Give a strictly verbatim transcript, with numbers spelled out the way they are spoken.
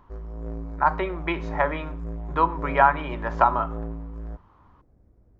Nothing beats having Dum Briyani in the summer.